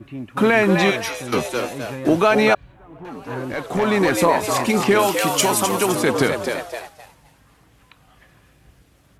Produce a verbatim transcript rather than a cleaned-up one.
클렌즈 오가니아 에콜린에서 스킨케어 기초 삼 종 세트,